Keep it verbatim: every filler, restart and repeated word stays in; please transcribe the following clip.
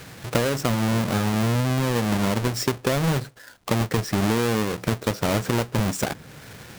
sabes, a un, a un niño de menor de siete años, como que sí le retrasabas el aprendizaje.